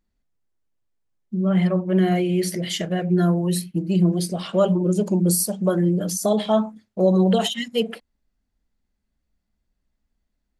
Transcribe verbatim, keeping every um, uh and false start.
والله ربنا يصلح شبابنا ويهديهم ويصلح أحوالهم ويرزقهم بالصحبة الصالحة. هو موضوع شائك.